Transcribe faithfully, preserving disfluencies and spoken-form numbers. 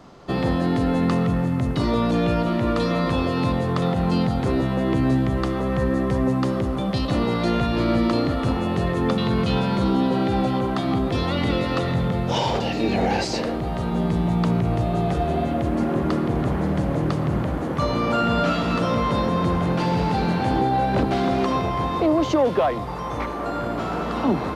Your game. Oh.